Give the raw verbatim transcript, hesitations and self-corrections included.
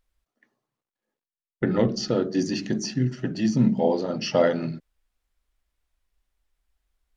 Benutzer, die sich gezielt für diesen Browser entscheiden